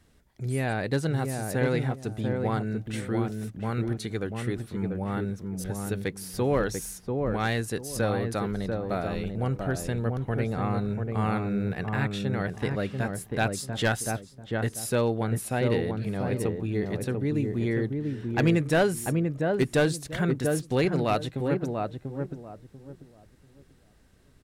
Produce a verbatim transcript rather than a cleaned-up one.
Yeah, it doesn't necessarily yeah, it doesn't have, necessarily have to be have to be truth, one, one particular one truth particular from one from specific one source. Specific source. Why is it so is dominated, it so by, dominated one by one person reporting on reporting on an action or a thing? Like that's that's like just that's just it's so one-sided. So you know, it's a weird. You know, it's, it's a really weird. Really weird. I mean, it does. I mean, it does. It does kind of display the logic of repetition.